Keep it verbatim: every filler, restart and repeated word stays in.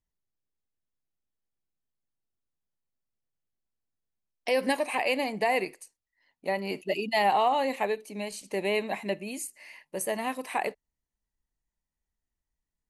ايوه بناخد حقنا اندايركت. يعني تلاقينا اه يا حبيبتي ماشي تمام احنا بيس، بس انا هاخد حق.